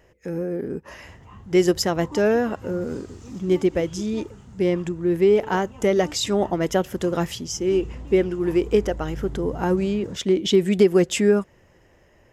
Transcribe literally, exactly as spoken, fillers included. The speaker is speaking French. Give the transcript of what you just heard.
euh, des observateurs, euh, il n'était pas dit B M W a telle action en matière de photographie. C'est B M W est appareil photo. Ah oui, je l'ai, j'ai vu des voitures